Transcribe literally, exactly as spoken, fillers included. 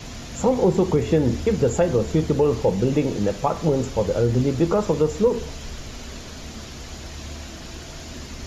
Some also questioned if the site was suitable for building in apartments for the elderly because of the slope.